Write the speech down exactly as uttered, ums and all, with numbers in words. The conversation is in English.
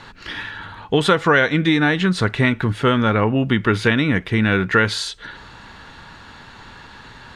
Also, for our Indian agents, I can confirm that I will be presenting a keynote address